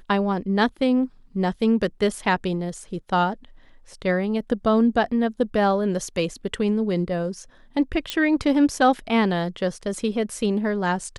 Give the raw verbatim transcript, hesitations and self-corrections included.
I want nothing, nothing but this happiness, he thought, staring at the bone button of the bell in the space between the windows, and picturing to himself Anna just as he had seen her last